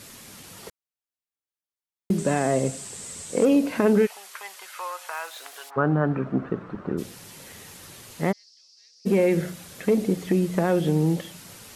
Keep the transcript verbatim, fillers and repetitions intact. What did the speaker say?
by eight hundred twenty-four thousand one hundred fifty-two, and gave twenty-three thousand